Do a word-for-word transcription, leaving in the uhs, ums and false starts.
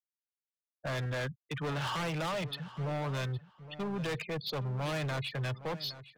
and uh, it will highlight more than two decades of Mayan action efforts